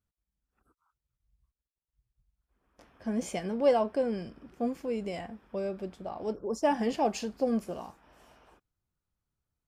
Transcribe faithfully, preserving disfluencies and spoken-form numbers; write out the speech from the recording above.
可能咸的味道更丰富一点，我也不知道。我我现在很少吃粽子了。